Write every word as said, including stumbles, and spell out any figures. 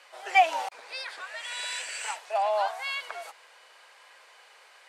Nej! Bra!